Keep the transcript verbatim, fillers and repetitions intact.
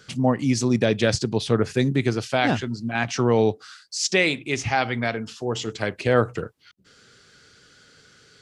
more easily digestible sort of thing, because a faction's yeah. natural state is having that enforcer type character.